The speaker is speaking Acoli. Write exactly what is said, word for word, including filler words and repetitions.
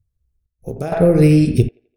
Obato rii